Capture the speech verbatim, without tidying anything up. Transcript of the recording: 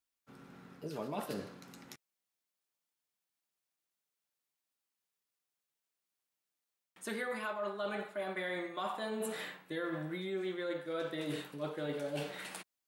This is one muffin. So here we have our lemon cranberry muffins. They're really, really good. They look really good.